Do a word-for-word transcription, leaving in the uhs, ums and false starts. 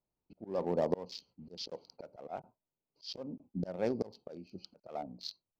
i col·laboradors de Softcatalà són d'arreu dels Països Catalans.